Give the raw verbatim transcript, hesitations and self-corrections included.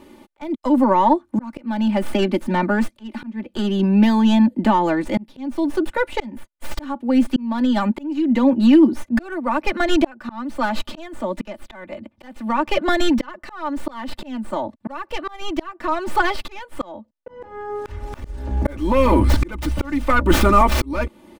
And overall, Rocket Money has saved its members eight hundred eighty million dollars in canceled subscriptions. Stop wasting money on things you don't use. Go to rocketmoney.com slash cancel to get started. That's rocketmoney.com slash cancel. rocketmoney.com slash cancel. At Lowe's, get up to thirty-five percent off select